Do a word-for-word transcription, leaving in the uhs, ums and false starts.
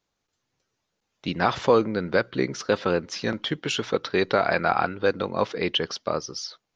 Die nachfolgenden Weblinks referenzieren typische Vertreter einer Anwendung auf Ajax-Basis.